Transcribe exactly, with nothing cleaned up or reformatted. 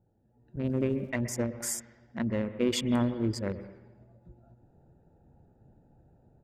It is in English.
mainly insects and the occasional lizard.